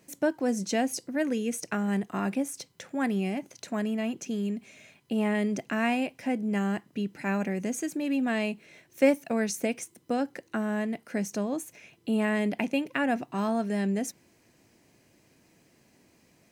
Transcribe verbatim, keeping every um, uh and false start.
This book was just released on August twentieth, twenty nineteen, and I could not be prouder. This is maybe my fifth or sixth book on crystals, and I think out of all of them, this